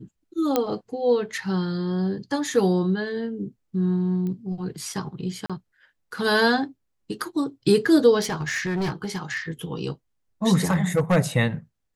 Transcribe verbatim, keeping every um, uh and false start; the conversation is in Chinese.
这过程，当时我们，嗯，我想一下，可能一个一个多小时、两个小时左右，哦，是这样。三十块钱，